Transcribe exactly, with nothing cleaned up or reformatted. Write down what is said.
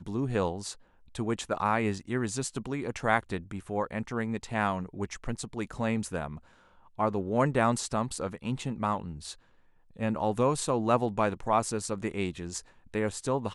blue hills, to which the eye is irresistibly attracted before entering the town which principally claims them, are the worn-down stumps of ancient mountains, and although so leveled by the process of the ages, they are still the